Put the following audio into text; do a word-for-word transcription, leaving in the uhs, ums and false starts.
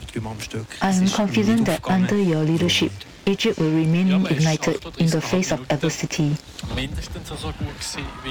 I am confident that under your leadership, Egypt will remain ignited in the face of adversity.